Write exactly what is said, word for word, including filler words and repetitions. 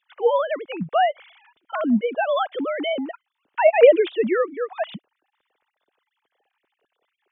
cool and everything, but um, they've got a lot to learn, and I, I understood your your question.